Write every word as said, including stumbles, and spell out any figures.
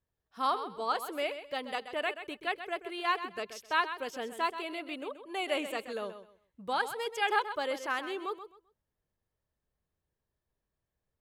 हम बसमे कंडक्टरक टिकट प्रक्रियाक दक्षताक प्रशंसा केने बिनु नहि रहि सकलहुँ। बसमे चढ़ब परेशानी मुक्त